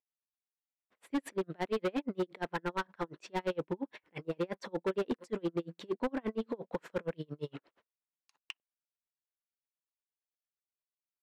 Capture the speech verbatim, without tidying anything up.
Cecily Mbarire nĩ ngavana wa kaunti ya Embu na nĩ arĩ atongoria iturwa-inĩ ingĩ ngũrani gũkũ bũrũri-inĩ.